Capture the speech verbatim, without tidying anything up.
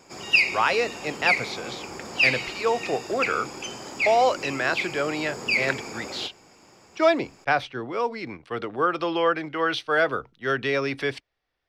riot in Ephesus, an appeal for order, Paul in Macedonia and Greece. Join me, Pastor Will Whedon, for the word of the Lord endures forever, your daily fifteen.